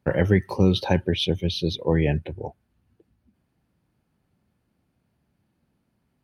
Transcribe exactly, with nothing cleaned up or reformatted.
For every closed hypersurface is orientable.